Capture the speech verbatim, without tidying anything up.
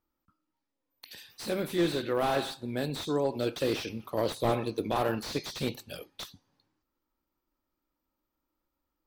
Semifusa derives from the mensural notation corresponding to the modern sixteenth note.